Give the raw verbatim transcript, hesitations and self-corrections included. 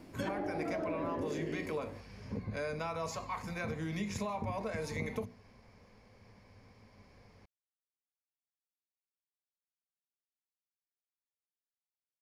gemaakt en ik heb er een aantal zien bikkelen uh, nadat ze achtendertig uur niet geslapen hadden en ze gingen toch